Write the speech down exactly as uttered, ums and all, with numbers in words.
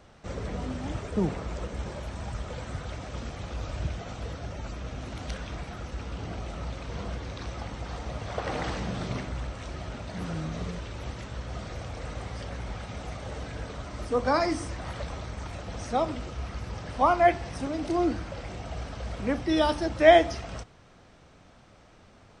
Tuh. So guys, some fun at swimming pool. Nifty Asset Edge.